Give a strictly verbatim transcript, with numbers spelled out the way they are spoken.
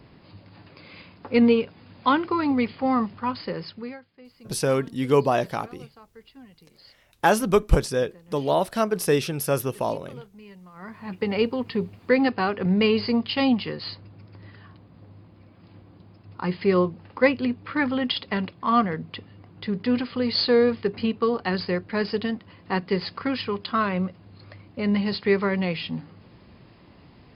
In the ongoing reform process, we are facing... Episode, you go buy a copy. As the book puts it, the law of compensation says the following. The people of Myanmar have been able to bring about amazing changes. I feel greatly privileged and honored to, to dutifully serve the people as their president at this crucial time in the history of our nation.